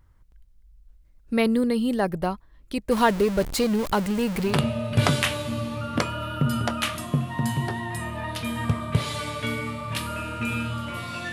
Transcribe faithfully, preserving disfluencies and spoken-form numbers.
ਮੈਨੂੰ ਨਹੀਂ ਲੱਗਦਾ ਕੀ ਤੁਹਾਡੇ ਬੱਚੇ ਨੂੰ ਅਗਲੇ ਗ੍ਰੇਡ